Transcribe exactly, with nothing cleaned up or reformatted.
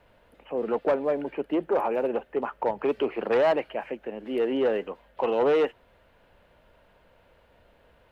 sobre lo cual no hay mucho tiempo, es hablar de los temas concretos y reales que afectan el día a día de los cordobeses.